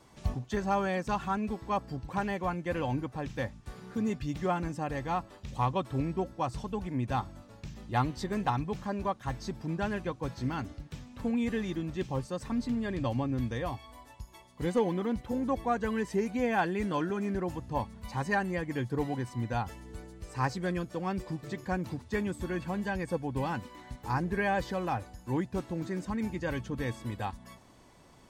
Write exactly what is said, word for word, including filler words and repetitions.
국제사회에서 한국과 북한의 관계를 언급할 때 흔히 비교하는 사례가 과거 동독과 서독입니다. 양측은 남북한과 같이 분단을 겪었지만 통일을 이룬 지 벌써 삼십 년이 넘었는데요. 그래서 오늘은 통독 과정을 세계에 알린 언론인으로부터 자세한 이야기를 들어보겠습니다. 사십여 년 동안 굵직한 국제뉴스를 현장에서 보도한 안드레아 셜랄 로이터 통신 선임 기자를 초대했습니다.